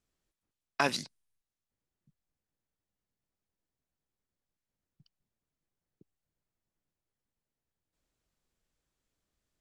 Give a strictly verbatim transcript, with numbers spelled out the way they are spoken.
à vie.